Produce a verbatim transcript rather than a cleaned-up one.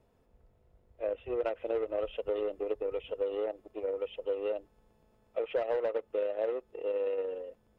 sida wanaagsan ay noola shaqeeyeen dowladda ula shaqeeyeen guddiga ula shaqeeyeen hawsha hawl adag bay ahayd